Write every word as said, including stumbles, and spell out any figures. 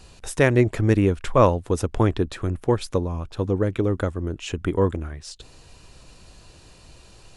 A standing committee of twelve was appointed to enforce the law till the regular government should be organized.